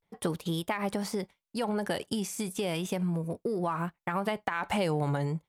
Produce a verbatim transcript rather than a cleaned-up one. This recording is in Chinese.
主题大概就是用那个异世界的一些魔物啊，然后再搭配我们